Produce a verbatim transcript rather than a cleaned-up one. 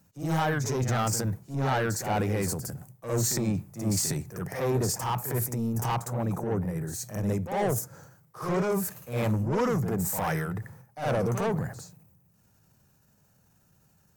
He hired Jay Johnson. He hired Scotty Hazelton. O C, D C. They're paid as top fifteen, top twenty coordinators, and they both could have and would have been fired at other programs.